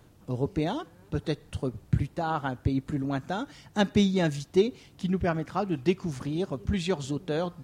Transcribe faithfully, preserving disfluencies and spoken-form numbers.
européen, peut-être plus tard un pays plus lointain, un pays invité qui nous permettra de découvrir plusieurs auteurs